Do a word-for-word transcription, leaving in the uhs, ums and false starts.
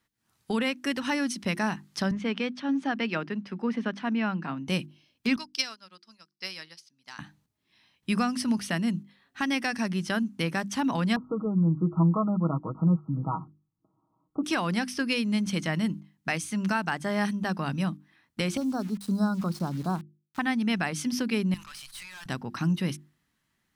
올해 끝 화요 집회가 전 세계 천사백팔십이 곳에서 참여한 가운데 일곱 개 언어로 통역돼 열렸습니다. 유광수 목사는 한 해가 가기 전 내가 참 언약 속에 있는지 점검해보라고 전했습니다. 특히 언약 속에 있는 제자는 말씀과 맞아야 한다고 하며 내 생각이 중요한 것이 아니라 하나님의 말씀 속에 있는 것이 중요하다고 강조했습니다.